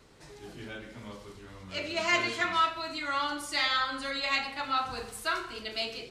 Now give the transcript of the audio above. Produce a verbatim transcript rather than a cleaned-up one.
If you had to come up with your own. If you had to come up with your own sounds, or you had to come up with something to make it